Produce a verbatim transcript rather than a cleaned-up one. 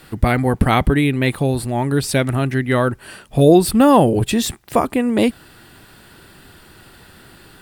buy more property and make holes longer, seven hundred yard holes. No, just fucking make